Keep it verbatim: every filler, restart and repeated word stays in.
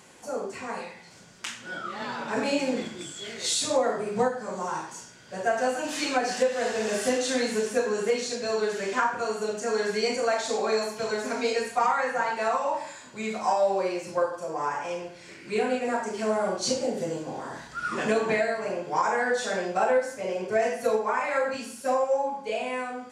So tired. Yeah. I mean, sure, we work a lot, but that doesn't seem much different than the centuries of civilization builders, the capitalism tillers, the intellectual oil spillers. I mean, as far as I know, we've always worked a lot, and we don't even have to kill our own chickens anymore. No barreling water, churning butter, spinning thread, so why are we so damn